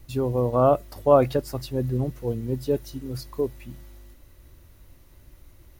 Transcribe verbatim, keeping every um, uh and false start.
mesurera trois à quatre centimètres de long pour une médiastinoscopie.